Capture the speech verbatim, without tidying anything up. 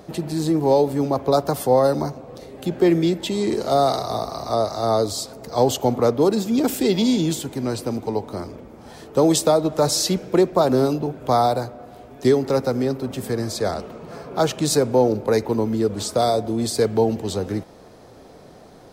A gente desenvolve uma plataforma que permite a, a, as, aos compradores vir aferir isso que nós estamos colocando. Então o Estado está se preparando para ter um tratamento diferenciado. Acho que isso é bom para a economia do Estado, isso é bom para os agricultores.